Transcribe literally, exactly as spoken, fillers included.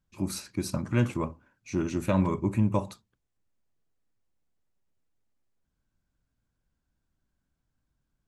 Je trouve que ça me plaît, tu vois. Je, je ferme aucune porte.